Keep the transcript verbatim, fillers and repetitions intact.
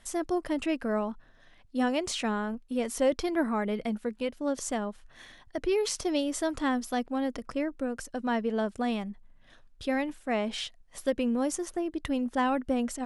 simple country girl, young and strong, yet so tender-hearted and forgetful of self, appears to me sometimes like one of the clear brooks of my beloved land, pure and fresh, slipping noiselessly between flowered banks